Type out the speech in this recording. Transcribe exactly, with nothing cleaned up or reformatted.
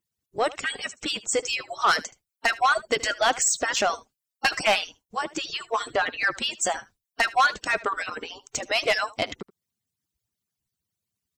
What kind of pizza do you want? I want the deluxe special. Okay, what do you want on your pizza? I want pepperoni, tomato, and